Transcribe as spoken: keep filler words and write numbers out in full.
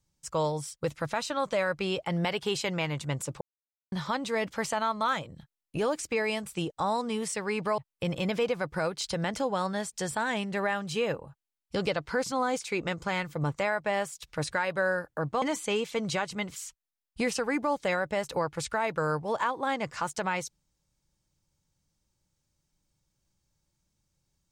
goals with professional therapy and medication management support. one hundred percent online. You'll experience the all-new Cerebral, an innovative approach to mental wellness designed around you. You'll get a personalized treatment plan from a therapist, prescriber, or both in a safe and judgment. Your Cerebral therapist or prescriber will outline a customized